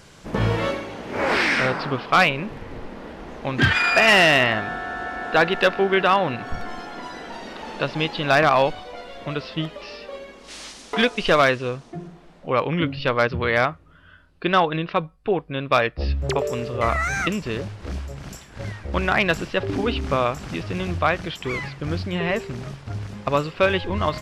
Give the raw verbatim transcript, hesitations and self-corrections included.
äh, zu befreien. Und bam! Da geht der Vogel down. Das Mädchen leider auch. Und es fliegt glücklicherweise, oder unglücklicherweise wohl eher, genau in den verbotenen Wald auf unserer Insel. Und nein, das ist ja furchtbar. Sie ist in den Wald gestürzt. Wir müssen ihr helfen. Aber so völlig unaus